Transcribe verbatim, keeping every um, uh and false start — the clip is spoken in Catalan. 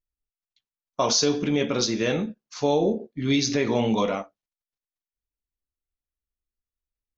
El seu primer president fou Lluís de Góngora.